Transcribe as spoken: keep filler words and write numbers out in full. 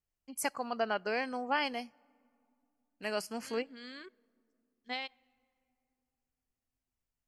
A gente se acomoda na dor, não vai, né? O negócio não flui. Uhum, né?